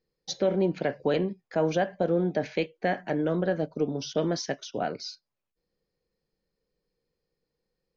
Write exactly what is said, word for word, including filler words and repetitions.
Trastorn infreqüent causat per un defecte en nombre de cromosomes sexuals.